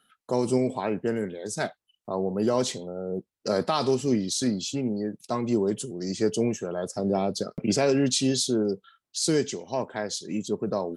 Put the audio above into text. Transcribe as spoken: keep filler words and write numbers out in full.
高中华语辩论联赛啊，我们邀请了呃大多数以是以悉尼当地为主的一些中学来参加。这样比赛的日期是四月九号开始，一直会到